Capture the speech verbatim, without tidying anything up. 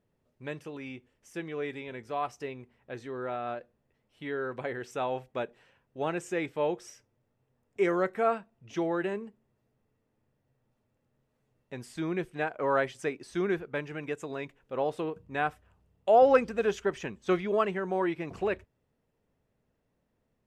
mentally stimulating and exhausting as you're uh, here by yourself. But want to say, folks, Erica, Jordan, and soon if Neff, or I should say soon if Benjamin gets a link, but also Neff, all linked in the description. So if you want to hear more, you can click